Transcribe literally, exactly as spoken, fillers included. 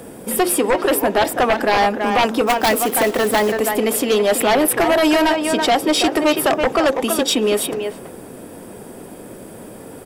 Со всего Краснодарского края. В банке вакансий Центра занятости населения Славянского района сейчас насчитывается около тысячи мест.